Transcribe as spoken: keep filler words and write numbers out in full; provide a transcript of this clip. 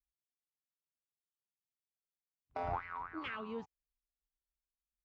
Now you